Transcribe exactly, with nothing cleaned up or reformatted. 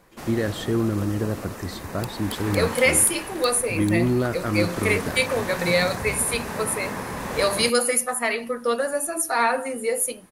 Ir a ser uma maneira de participar sem ser Eu cresci com vocês, né? Eu, eu cresci com o Gabriel, eu cresci com você. Eu vi vocês passarem por todas essas fases e assim,